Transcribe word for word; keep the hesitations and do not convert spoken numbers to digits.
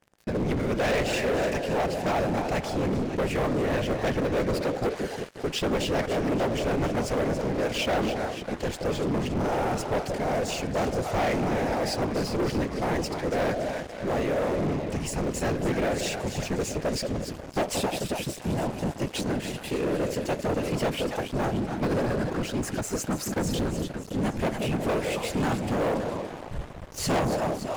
Mniej wydaje się takie łatwe, ale na takim poziomie, że pojechać do Białegostoku uczymy się jak dobrze napracować z tym wierszem i też to, że można spotkać bardzo fajne osoby z różnych państw, które mają taki sam cel wygrać w konkursie recytarskim. Patrzę przede wszystkim na autentyczność recytatorów i zawsze tak na Magdalena Kruszyńska-Sosnowska i na prawdziwość, na to, co